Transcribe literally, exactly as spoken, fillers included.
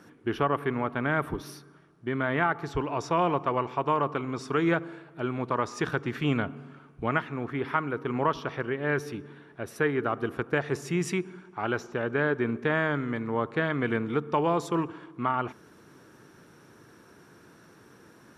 بشرف وتنافس بما يعكس الأصالة والحضارة المصرية المترسخة فينا. ونحن في حملة المرشح الرئاسي السيد عبد الفتاح السيسي على استعداد تام وكامل للتواصل مع